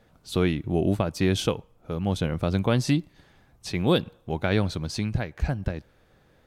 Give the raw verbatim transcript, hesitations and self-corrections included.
所以我无法接受和陌生人发生关系。请问我该用什么心态看待？